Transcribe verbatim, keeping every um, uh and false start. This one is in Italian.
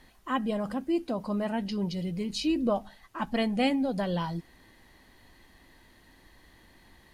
abbiano capito come raggiungere del cibo apprendendo dall'altro.